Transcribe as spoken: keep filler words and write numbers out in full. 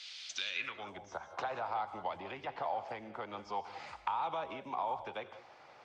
Erinnerung gibt es da Kleiderhaken, wo alle ihre Jacke aufhängen können und so. Aber eben auch direkt